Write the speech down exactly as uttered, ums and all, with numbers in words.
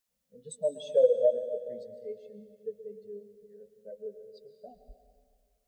And just wanted to show the wonderful presentation that they do here that with us with them.